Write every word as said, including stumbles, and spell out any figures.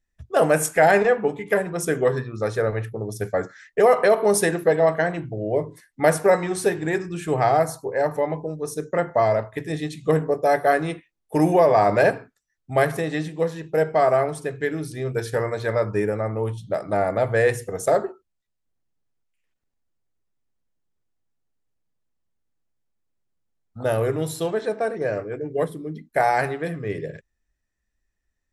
Não, mas carne é bom. Que carne você gosta de usar geralmente quando você faz? Eu, eu aconselho pegar uma carne boa, mas para mim o segredo do churrasco é a forma como você prepara. Porque tem gente que gosta de botar a carne crua lá, né? Mas tem gente que gosta de preparar uns temperozinhos, deixar ela na geladeira na noite, na, na, na véspera, sabe? Não, eu não sou vegetariano. Eu não gosto muito de carne vermelha.